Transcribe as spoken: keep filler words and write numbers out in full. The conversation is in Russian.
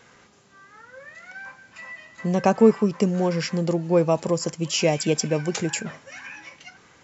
на какой хуй ты можешь на другой вопрос отвечать я тебя выключу